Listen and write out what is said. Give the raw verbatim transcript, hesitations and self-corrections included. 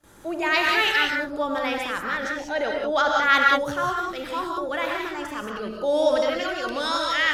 กูย้ายให้อ่ะกูกลัวแมลงสาบมากเลยเออเดี๋ยวกูเอาจานกูเข้าไปห้องกูก็ได้ให้แมลงสาบมันอยู่กับกูมันจะได้ไม่ต้องอยู่กับมึงอ่ะ